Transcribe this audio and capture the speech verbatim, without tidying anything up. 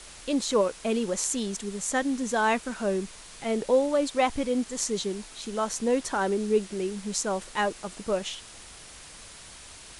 In short, Annie was seized with a sudden desire for home, and, always rapid in decision, she lost no time in wriggling herself out of the bush.